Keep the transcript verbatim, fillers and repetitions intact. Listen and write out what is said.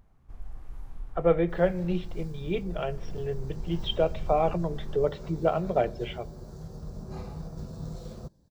Aber wir können nicht in jeden einzelnen Mitgliedstaat fahren und dort diese Anreize schaffen.